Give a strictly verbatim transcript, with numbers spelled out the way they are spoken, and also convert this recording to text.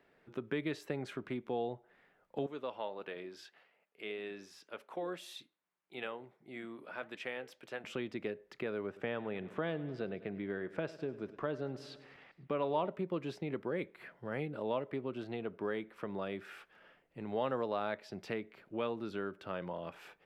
The biggest things for people over the holidays is, of course, you know, you have the chance potentially to get together with family and friends, and it can be very festive with presents. But a lot of people just need a break, right? A lot of people just need a break from life and want to relax and take well-deserved time off.